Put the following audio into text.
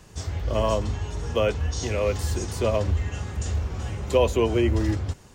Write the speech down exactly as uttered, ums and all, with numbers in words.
Um, but, you know, it's, it's, um, it's also a league where you